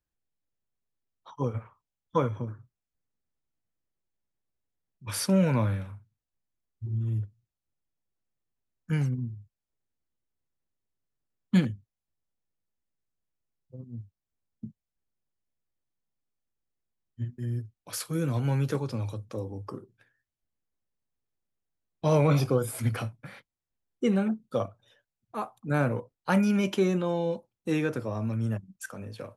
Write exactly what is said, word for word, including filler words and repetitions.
はい。はいはい。あ、そうなんや。ええ。うんうん。うん。うん。ええ。あ、そういうのあんま見たことなかったわ、僕。ああ、マジか、おすすめか。え、なんか、あ、なんやろ、アニメ系の映画とかはあんま見ないんですかね、じゃあ。